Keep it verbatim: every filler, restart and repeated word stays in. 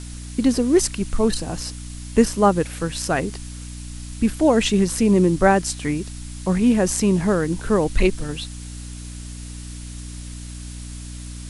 It is a risky process, this love at first sight. Before she has seen him in Bradstreet, or he has seen her in curl papers.